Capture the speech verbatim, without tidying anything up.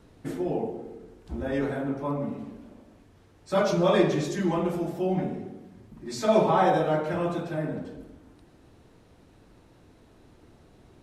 Fall and lay your hand upon me. Such knowledge is too wonderful for me. It is so high that I cannot attain it.